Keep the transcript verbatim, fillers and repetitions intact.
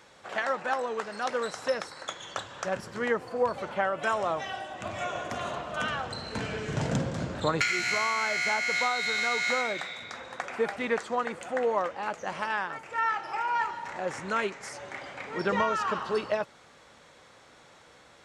Carabello with another assist. That's three or four for Carabello. twenty-three drives at the buzzer, no good. fifty to twenty-four at the half. As Knights with their most complete effort.